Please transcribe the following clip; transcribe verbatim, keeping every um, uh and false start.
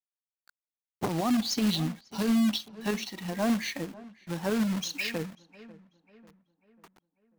For one season, Holmes hosted her own show, The Holmes Show.